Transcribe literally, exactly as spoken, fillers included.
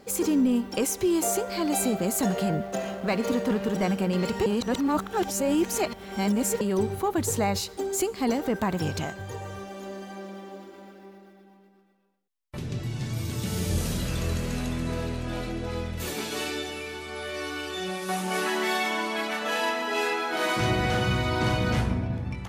සිරින්නේ S B S Sinhala සේවය සමගින් වැඩිදුර තොරතුරු දැන ගැනීමට page dot mock dot saves and S E O forward slash Sinhala web අඩවියට.